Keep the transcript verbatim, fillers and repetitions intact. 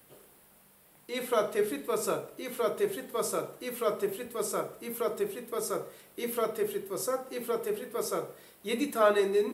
İfrat, tefrit, vasat, ifrat, tefrit, vasat, ifrat, tefrit, vasat, ifrat, tefrit, vasat, ifrat, tefrit, vasat, ifrat, tefrit, vasat. Yedi tanenin